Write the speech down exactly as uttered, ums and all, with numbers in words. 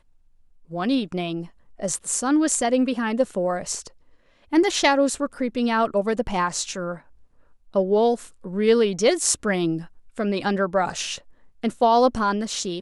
One evening, as the sun was setting behind the forest, and the shadows were creeping out over the pasture, a wolf really did spring from the underbrush and fall upon the sheep.